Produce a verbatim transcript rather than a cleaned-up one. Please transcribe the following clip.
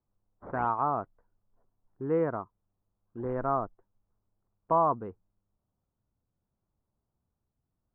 ساعات، ليرة، ليرات، طابة.